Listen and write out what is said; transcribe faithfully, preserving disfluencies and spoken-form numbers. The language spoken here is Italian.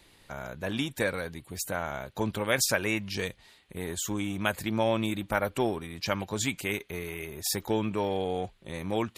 uh, dall'iter di questa controversa legge eh, sui matrimoni riparatori, diciamo così, che eh, secondo eh, molti